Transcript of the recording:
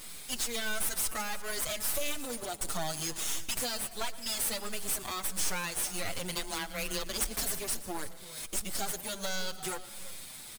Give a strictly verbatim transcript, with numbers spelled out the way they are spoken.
Patreon subscribers and family, we like to call you, because like Mia said, we're making some awesome strides here at M and M Live Radio, but it's because of your support. It's because of your love, your